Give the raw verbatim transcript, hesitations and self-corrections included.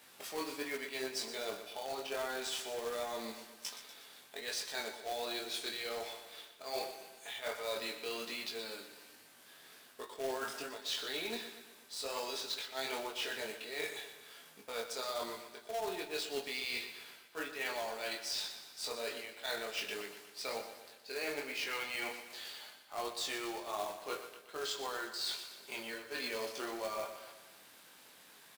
Before the video begins, I'm going to apologize for, um, I guess, the kind of quality of this video. I don't have uh, the ability to record through my screen, so this is kind of what you're going to get. But um, the quality of this will be pretty damn alright, so that you kind of know what you're doing. So today I'm going to be showing you how to uh, put curse words in your video through uh,